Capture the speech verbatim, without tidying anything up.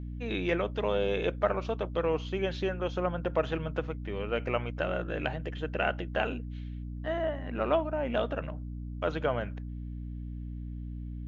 y el otro es, es para los otros, pero siguen siendo solamente parcialmente efectivos. O sea, que la mitad de la gente que se trata y tal eh, lo logra y la otra no, básicamente.